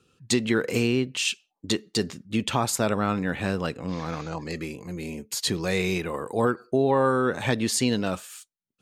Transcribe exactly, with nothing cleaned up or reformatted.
did your age, did, did you toss that around in your head? Like, oh, I don't know, maybe, maybe it's too late, or, or, or had you seen enough